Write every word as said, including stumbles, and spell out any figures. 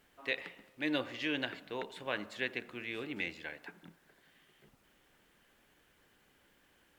で目の不自由な人をそばに連れてくるように命じられた。